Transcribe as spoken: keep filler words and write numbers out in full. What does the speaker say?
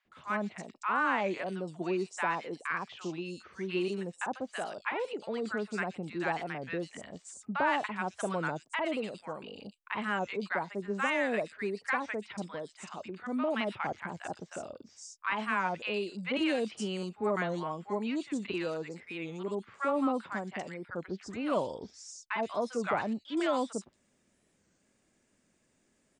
content. I am the voice that is actually creating this episode. I'm the only person that can do that in my business, but I have someone that's editing it for me. I have a graphic designer that creates graphic templates to help me promote my podcast episodes. I have a video team for my long-form YouTube videos and creating little promo content and repurposed reels. I've also got an email support